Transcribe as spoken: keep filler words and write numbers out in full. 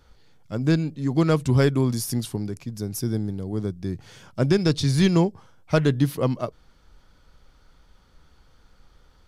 And then you're going to have to hide all these things from the kids and say them in a way that they... And then the Chizino had a different... Um, uh,